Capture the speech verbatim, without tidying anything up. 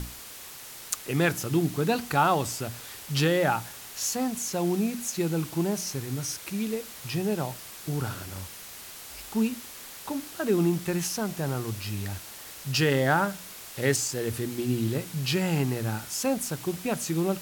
Emersa dunque dal caos, Gea, senza unirsi ad alcun essere maschile, generò Urano. E qui compare un'interessante analogia. Gea, essere femminile, genera, senza accoppiarsi con alcun